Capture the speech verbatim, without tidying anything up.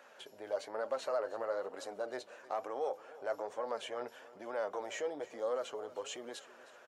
De la semana pasada, la Cámara de Representantes aprobó la conformación de una comisión investigadora sobre posibles